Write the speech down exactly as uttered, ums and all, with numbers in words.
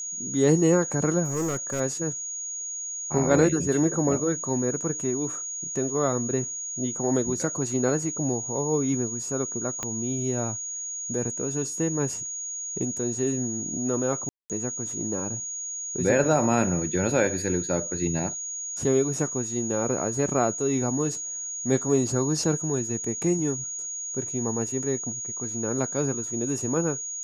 Viene acá relajado en la casa, con Ah, ganas de bueno, hacerme como algo chimba. de comer porque, uff, tengo hambre. Y como me gusta cocinar así como hobby, me gusta lo que es la comida, ver todos esos temas, entonces mm, no me va como a cocinar. Pues ¿Verdad, mano? Yo no sabía que se le usaba cocinar. sí me gusta cocinar. Hace rato, digamos, me comenzó a gustar como desde pequeño, porque mi mamá siempre como que cocinaba en la casa los fines de semana.